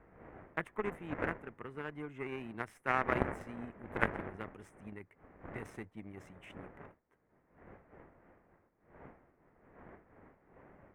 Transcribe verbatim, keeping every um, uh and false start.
Ačkoliv jí bratr prozradil, že její nastávající utratil za prstýnek desetiměsíční plat.